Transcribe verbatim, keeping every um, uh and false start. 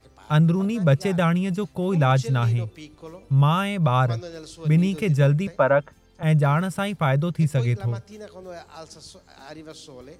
अंदरूनी बचेदाणीअ जो को इलाज नाहे। माउ ऐं ॿार ॿिन्ही खे जल्दी परख ऐं ॼाण सां ई फ़ाइदो थी सघे थो।